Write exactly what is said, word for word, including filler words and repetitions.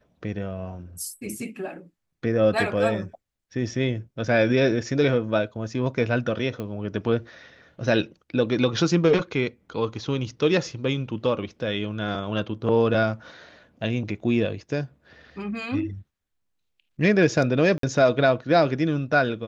pero, Sí, sí, claro. pero te Claro, podés, claro. sí, sí, o sea, di- siento que va- como decís vos que es de alto riesgo, como que te puede, o sea, lo que, lo que yo siempre veo es que, como que suben historias, siempre hay un tutor, ¿viste? Hay una, una tutora, alguien que cuida, ¿viste? Ujú. Eh, Muy interesante, no había pensado, claro, claro, que tiene un talco.